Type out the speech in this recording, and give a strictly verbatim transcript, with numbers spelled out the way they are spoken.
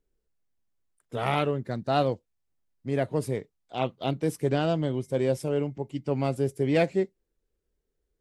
Claro, encantado. Mira, José, a- antes que nada me gustaría saber un poquito más de este viaje.